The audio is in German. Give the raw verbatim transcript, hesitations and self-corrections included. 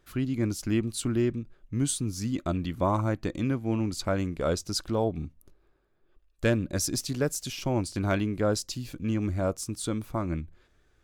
befriedigendes Leben zu leben, müssen sie an die Wahrheit der Innewohnung des Heiligen Geistes glauben. Denn es ist die letzte Chance, den Heiligen Geist tief in ihrem Herzen zu empfangen.